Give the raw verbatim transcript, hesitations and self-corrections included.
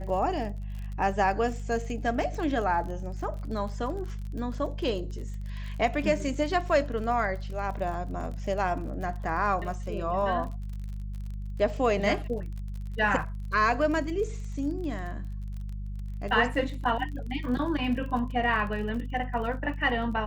agora, as águas assim também são geladas, não são, não são, não são quentes. É porque uhum. assim, você já foi pro norte, lá pra, sei lá, Natal, Maceió? Né? Já foi, né? Já foi, já. A água é uma delicinha. É tá, se eu te falar, eu não lembro como que era a água, eu lembro que era calor pra caramba,